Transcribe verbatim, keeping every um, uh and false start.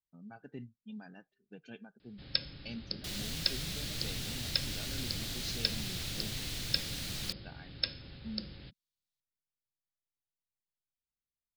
ờ, marketing nhưng mà là thuộc về trade marketing. Em thì lại muốn hướng đến về cái gì đó nó liên quan tới sale nhiều hơn hiện tại. Ừ.